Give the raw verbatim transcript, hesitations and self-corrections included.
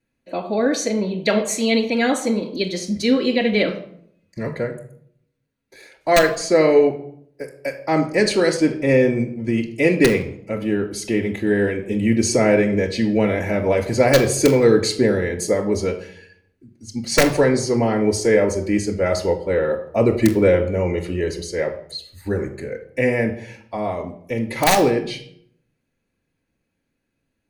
a horse and you don't see anything else and you, you just do what you got to do. Okay. All right. So I'm interested in the ending of your skating career and, and you deciding that you want to have life, because I had a similar experience. I was a, some friends of mine will say I was a decent basketball player. Other people that have known me for years will say I was really good. And um, in college,